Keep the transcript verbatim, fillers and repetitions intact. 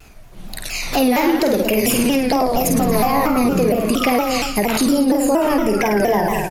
El ámbito de crecimiento es moderadamente vertical, adquiriendo formas de candelabro.